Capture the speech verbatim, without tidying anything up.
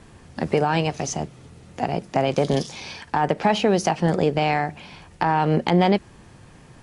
I'd be lying if I said that I, that I didn't. Uh, the pressure was definitely there. Um, and then it